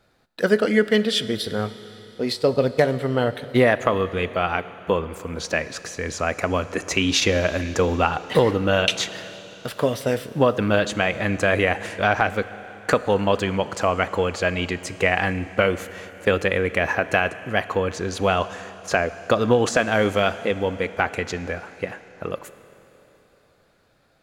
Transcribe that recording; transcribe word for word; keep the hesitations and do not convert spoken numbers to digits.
Have they got a European distributor now? Or you still got to get them from America? Yeah, probably, but I bought them from the States because it's like I want the T-shirt and all that, all the merch. Of course, they've... What the merch, mate. And uh, yeah, I have a couple of Madu Mokhtar records I needed to get, and both Filter Iliga Haddad records as well. So got them all sent over in one big package, and uh, yeah, I look